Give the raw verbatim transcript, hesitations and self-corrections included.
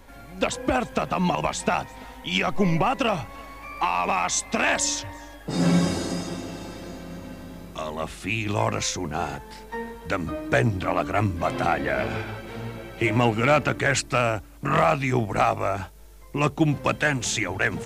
Desperta't, en malvestat, i a combatre a les tres! A la fi l'hora ha sonat d'emprendre la gran batalla. I malgrat aquesta ràdio brava, la competència haurem